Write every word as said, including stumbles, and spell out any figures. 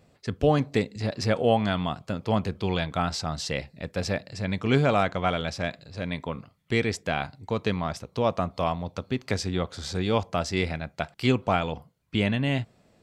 Se pointti, se, se ongelma tuontitullien kanssa on se, että se, se niin kuin lyhyellä aikavälillä se, se niin kuin piristää kotimaista tuotantoa, mutta pitkässä juoksussa se johtaa siihen, että kilpailu pienenee